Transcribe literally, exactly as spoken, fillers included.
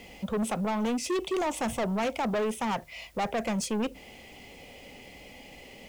ทุนสำรองเลี้ยงชีพที่เราสะสมไว้กับบริษัทและประกันชีวิต